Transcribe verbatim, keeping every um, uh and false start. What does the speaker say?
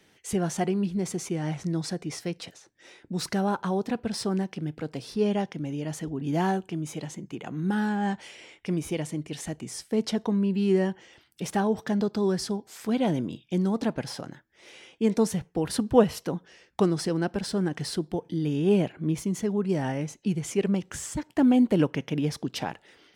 se basara en mis necesidades no satisfechas. Buscaba a otra persona que me protegiera, que me diera seguridad, que me hiciera sentir amada, que me hiciera sentir satisfecha con mi vida. Estaba buscando todo eso fuera de mí, en otra persona. Y entonces, por supuesto, conocí a una persona que supo leer mis inseguridades y decirme exactamente lo que quería escuchar.